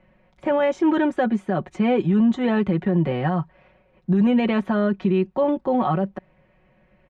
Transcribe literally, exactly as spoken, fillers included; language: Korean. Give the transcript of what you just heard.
생활 심부름 서비스 업체 윤주열 대표인데요. 눈이 내려서 길이 꽁꽁 얼었다.